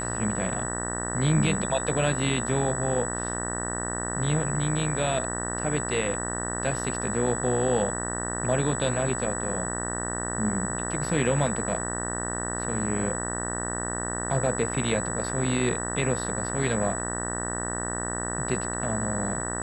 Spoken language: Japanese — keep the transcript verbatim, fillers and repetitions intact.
るみたいな。人間と全く同じ情報、人間が食べて出してきた情報を丸ごと投げちゃうと、うん、結局そういうロマンとか、そういうアガペフィリアとか、そういうエロスとか、そういうのが出て、あの、